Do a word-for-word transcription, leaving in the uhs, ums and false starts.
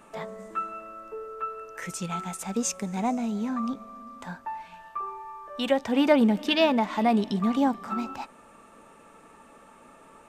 クジラが寂しくならないようにと色とりどりのきれいな花に祈りを込めて。